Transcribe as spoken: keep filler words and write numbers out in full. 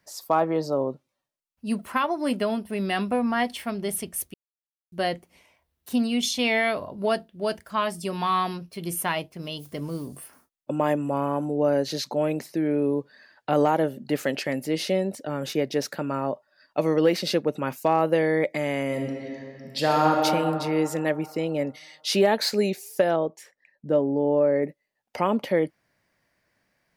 It's five years old. You probably don't remember much from this experience, but can you share what, what caused your mom to decide to make the move? My mom was just going through a lot of different transitions. Um, she had just come out of a relationship with my father and job changes and everything. And she actually felt the Lord prompt her